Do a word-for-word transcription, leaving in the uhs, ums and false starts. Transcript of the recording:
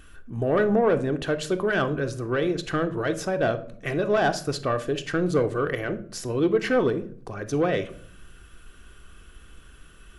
More and more of them touch the ground as the ray is turned right side up, and at last the starfish turns over and, slowly but surely, glides away.